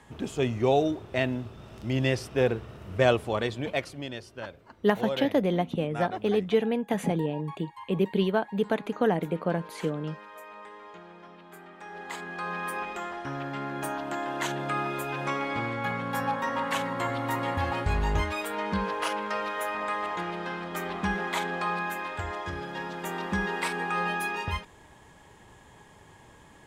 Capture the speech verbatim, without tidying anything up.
La facciata della chiesa è leggermente a salienti ed è priva di particolari decorazioni.